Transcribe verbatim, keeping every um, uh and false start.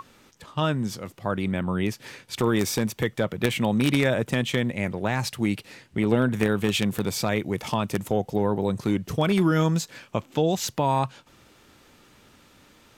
tons of party memories. Story has since picked up additional media attention, and last week we learned their vision for the site with Haunted Folklore will include twenty rooms, a full spa,